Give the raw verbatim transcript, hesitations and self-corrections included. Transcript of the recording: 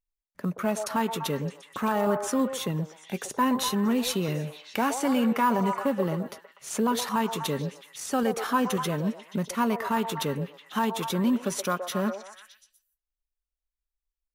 compressed hydrogen, cryoadsorption, expansion ratio, gasoline gallon equivalent, slush hydrogen, solid hydrogen, metallic hydrogen, hydrogen infrastructure,